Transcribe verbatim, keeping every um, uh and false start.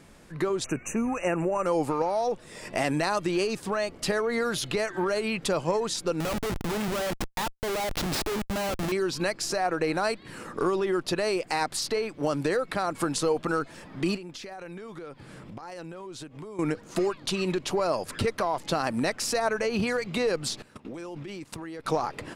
Goes to two and one overall, and now the eighth-ranked Terriers get ready to host the number three-ranked Appalachian State Mountaineers next Saturday night. Earlier today, App State won their conference opener, beating Chattanooga by a nose at Boone, fourteen to twelve. Kickoff time next Saturday here at Gibbs will be three o'clock.